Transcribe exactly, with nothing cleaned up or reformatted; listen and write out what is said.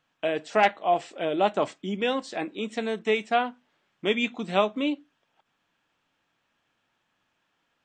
uh, track of a lot of emails and internet data. Maybe you could help me?